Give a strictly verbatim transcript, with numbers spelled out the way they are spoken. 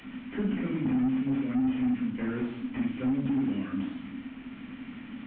Kurt Cobain, who was on the train from Paris and fell into his arms.